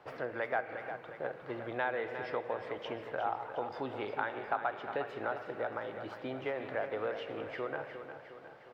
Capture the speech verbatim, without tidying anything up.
strâns legate, dezbinarea este și o consecință a confuziei, a incapacității noastre de a mai distinge între adevăr și minciună.